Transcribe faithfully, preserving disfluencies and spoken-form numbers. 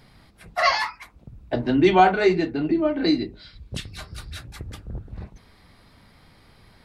દંડી વાટ રહી છે, દંડી વાટ રહી છે.